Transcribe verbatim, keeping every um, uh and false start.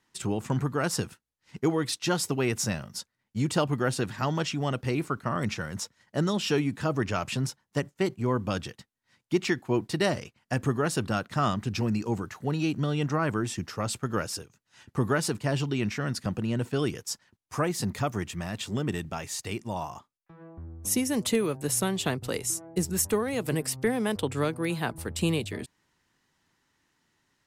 tool from Progressive. It works just the way it sounds. You tell Progressive how much you want to pay for car insurance, and they'll show you coverage options that fit your budget. Get your quote today at Progressive dot com to join the over twenty-eight million drivers who trust Progressive. Progressive Casualty Insurance Company and Affiliates. Price and coverage match limited by state law. Season two of The Sunshine Place is the story of an experimental drug rehab for teenagers.